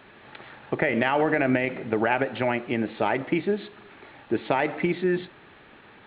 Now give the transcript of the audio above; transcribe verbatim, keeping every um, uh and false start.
Okay, now we're going to make the rabbet joint in the side pieces. The side pieces